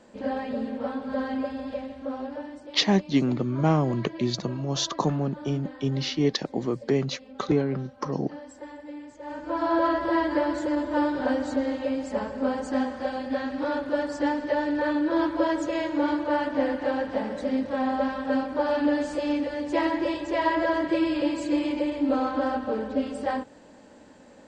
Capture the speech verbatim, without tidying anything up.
Charging the mound is the most common in initiator of a bench clearing brawl.